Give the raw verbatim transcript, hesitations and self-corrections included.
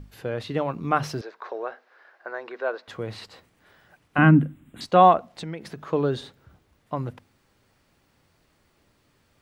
first. You don't want masses of colour, and then give that a twist. And start to mix the colours on the